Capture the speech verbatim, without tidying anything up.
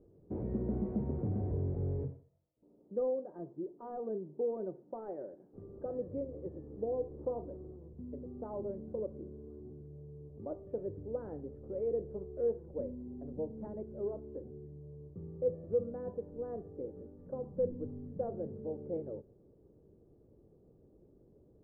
Known as the island born of fire, Camiguin is a small province in the southern Philippines. Much of its land is created from earthquakes and volcanic eruptions. Its dramatic landscape is sculpted with seven volcanoes.